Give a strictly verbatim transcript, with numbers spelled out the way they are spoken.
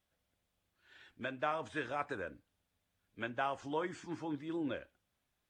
Men darf sich rattern. Men darf laufen von Wilne.